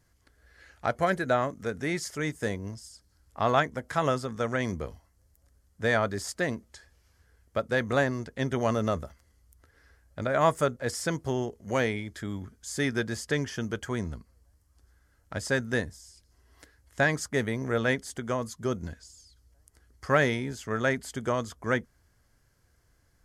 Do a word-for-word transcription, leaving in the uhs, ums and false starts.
I pointed out that these three things are like the colors of the rainbow. They are distinct, but they blend into one another. And I offered a simple way to see the distinction between them. I said this: thanksgiving relates to God's goodness. Praise relates to God's greatness.